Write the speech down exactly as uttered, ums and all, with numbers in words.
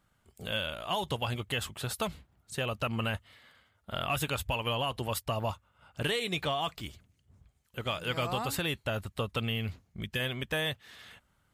ää, autovahinkokeskuksesta. Siellä on tämmöinen ää, asiakaspalvelu laatuvastaava Reinika Aki, joka, joka tuota, selittää, että tuota, niin, miten, miten